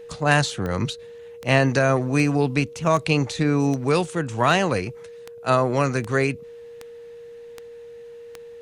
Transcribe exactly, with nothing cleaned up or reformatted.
classrooms. And uh, we will be talking to Wilfred Reilly, uh, one of the great